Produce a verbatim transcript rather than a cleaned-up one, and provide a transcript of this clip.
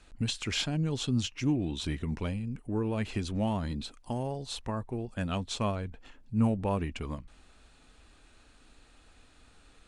Mister Samuelson's jewels, he complained, were like his wines, all sparkle and outside no body to them.